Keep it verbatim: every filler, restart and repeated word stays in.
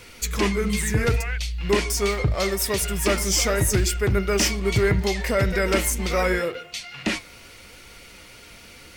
kondensiert. Nutte, alles was du sagst ist scheiße. Ich bin in der Schule, du im Bunker in der letzten Reihe.